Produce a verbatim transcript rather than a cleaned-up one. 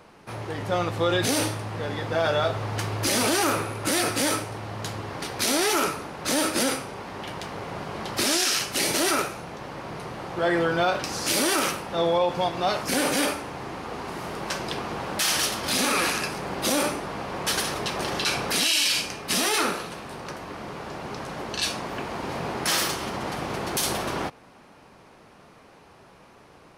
Daytona footage. Gotta get that up. Regular nuts. No oil pump nuts.